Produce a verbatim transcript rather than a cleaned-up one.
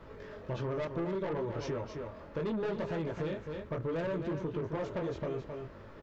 La seguretat pública o l'educació. Tenim molta feina a fer per poder garantir un futur pròsper i esperançador